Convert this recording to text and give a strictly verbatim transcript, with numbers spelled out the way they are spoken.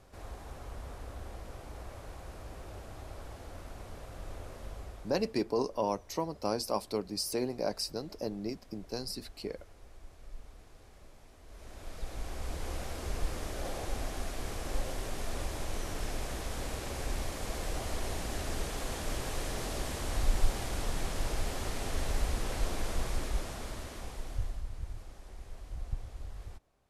Many people are traumatized after this sailing accident and need intensive care.